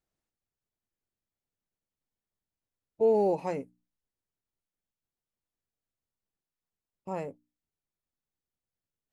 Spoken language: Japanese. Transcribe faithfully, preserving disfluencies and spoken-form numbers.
おー、はい。はい。